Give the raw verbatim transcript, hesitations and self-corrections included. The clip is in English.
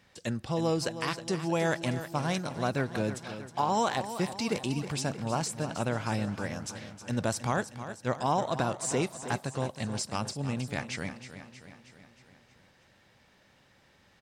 and polos, activewear, and fine leather goods, all at fifty to eighty percent less than other high-end brands. And the best part? They're all about safe, ethical, and responsible manufacturing.